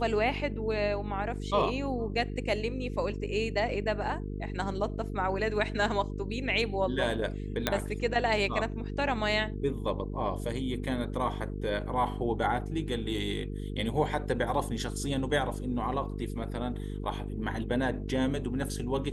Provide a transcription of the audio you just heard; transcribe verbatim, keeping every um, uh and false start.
اول واحد و- ومعرفش ايه، اه وجت تكلمني فقلت ايه ده ايه ده بقى، احنا هنلطف مع ولاد واحنا مخطوبين، عيب لا والله. لا بس بالعكس. كده لا، هي كانت اه محترمة يعني. بالضبط. اه فهي كانت راحت، راح هو بعث لي قال لي، يعني هو حتى بيعرفني شخصيا وبيعرف انه علاقتي في مثلا راح مع البنات جامد، وبنفس الوقت